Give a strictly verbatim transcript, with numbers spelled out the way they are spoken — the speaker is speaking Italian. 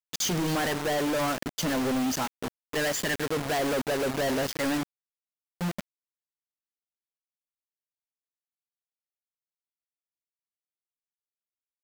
sì, di un mare bello ce ne vuole un sacco, deve essere proprio bello, bello, bello, altrimenti